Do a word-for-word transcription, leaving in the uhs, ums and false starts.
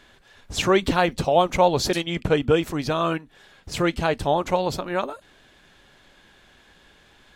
three K time trial or set a new P B for his own three K time trial or something or other?